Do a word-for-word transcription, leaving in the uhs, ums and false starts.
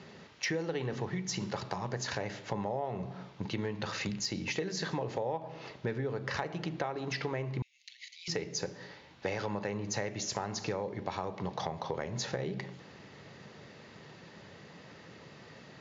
Die Schülerinnen von heute sind doch die Arbeitskräfte von morgen und die müssen doch fit sein. Stellen Sie sich mal vor, wir würden keine digitalen Instrumente im Unterricht einsetzen. Wären wir dann in zehn bis zwanzig Jahren überhaupt noch konkurrenzfähig?